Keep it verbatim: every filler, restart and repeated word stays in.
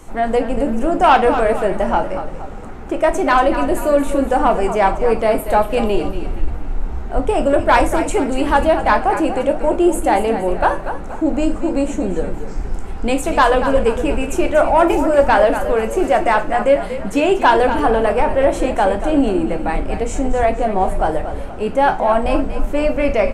আপনাদের কিন্তু দ্রুত অর্ডার করে ফেলতে হবে, ঠিক আছে? না হলে কিন্তু সোল্ড শুনতে হবে যে আপু এটা স্টকে নেই। ওকে, এগুলো প্রাইস হচ্ছে দুই হাজার টাকা, যেহেতু এটা কোটি স্টাইলের বোরকা, খুবই খুবই সুন্দর। নেক্সট কালারগুলো দেখিয়ে দিচ্ছি। এটার অনেকগুলো কালার করেছি যাতে আপনাদের যেই কালার ভালো লাগে আপনারা সেই কালারটাই নিয়ে নিতে পারেন। এটা সুন্দর একটা মফ কালার, এটা অনেক ফেভারিট।